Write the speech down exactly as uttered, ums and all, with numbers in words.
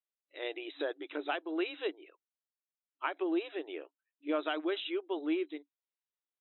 And he said, because I believe in you. I believe in you. He goes, I wish you believed in